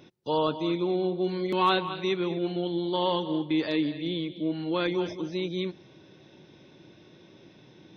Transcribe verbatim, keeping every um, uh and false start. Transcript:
قاتلوهم يعذبهم الله بأيديكم ويخزهم